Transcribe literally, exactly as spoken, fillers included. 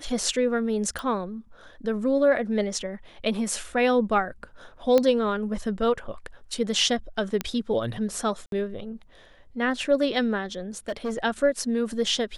history remains calm. The ruler administer, in his frail bark, holding on with a boat hook to the ship of the people and himself moving, naturally imagines that his efforts move the ship